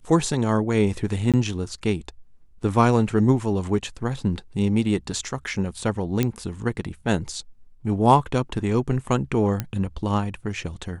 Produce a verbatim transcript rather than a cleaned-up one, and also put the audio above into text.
forcing our way through the hingeless gate, the violent removal of which threatened the immediate destruction of several lengths of rickety fence. We walked up to the open front door and applied for shelter.